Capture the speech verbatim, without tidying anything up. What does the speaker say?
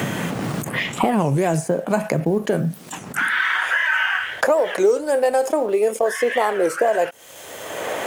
Här har vi alltså rackarporten. Kråklunden, den har troligen fått sitt namn just där.